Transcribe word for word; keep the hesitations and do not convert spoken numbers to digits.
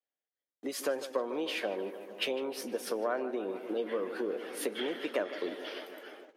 This transformation changed the surrounding neighborhood significantly.